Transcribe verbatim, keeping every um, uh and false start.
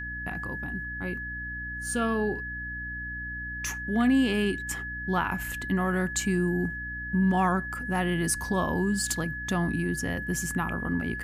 back open, right? So twenty-eight left in order to mark that it is closed. Like, don't use it. This is not a runway you can